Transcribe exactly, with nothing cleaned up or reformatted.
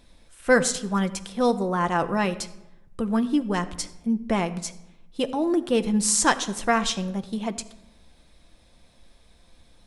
First he wanted to kill the lad outright, but when he wept and begged, he only gave him such a thrashing that he had to